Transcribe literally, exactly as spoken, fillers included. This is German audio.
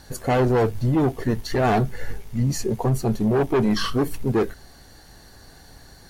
Kaiser Diokletian ließ in Konstantinopel die Schriften der